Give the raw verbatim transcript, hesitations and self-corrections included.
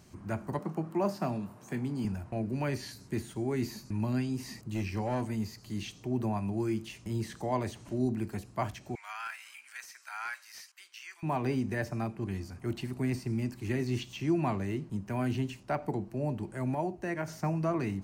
da própria população feminina. Algumas pessoas, mães de jovens que estudam à noite em escolas públicas, particulares, uma lei dessa natureza. Eu tive conhecimento que já existia uma lei, então a gente está propondo é uma alteração da lei.